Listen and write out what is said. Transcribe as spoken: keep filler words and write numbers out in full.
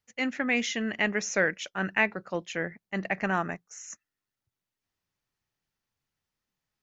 information and research on agriculture and economics.